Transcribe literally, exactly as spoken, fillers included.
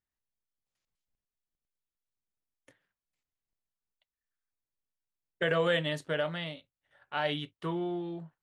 Pero ven, espérame, ahí tú.